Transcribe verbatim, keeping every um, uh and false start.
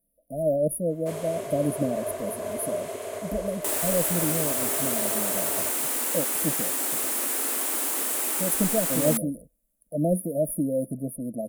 I also read that. That is not explicitly said. But, like, I also really know it's not as an adult person. Oh, for sure. So it's contractual. Unless the F C A could just read, like,